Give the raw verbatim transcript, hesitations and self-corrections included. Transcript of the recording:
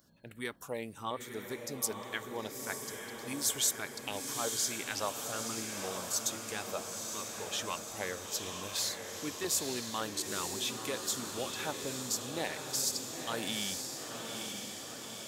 and we are praying hard for the victims and everyone affected. Please respect our privacy as our family mourns together. Of course, you aren't priority in this. With this all in mind now, we should get to what happens next, that is